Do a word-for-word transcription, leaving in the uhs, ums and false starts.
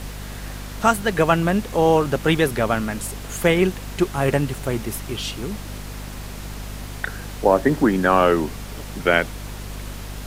Has the government or the previous governments failed to identify this issue? Well, I think we know that